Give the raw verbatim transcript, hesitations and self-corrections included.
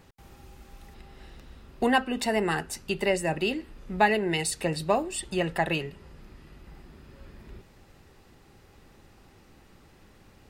Una pluja de maig i tres d'abril valen més que els bous i el carril.